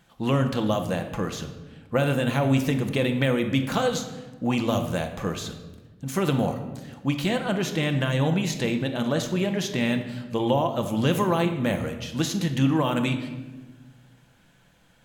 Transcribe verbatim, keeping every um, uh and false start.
Learn to love that person, rather than how we think of getting married because we love that person. And furthermore, we can't understand Naomi's statement unless we understand the law of Levirate marriage. Listen to Deuteronomy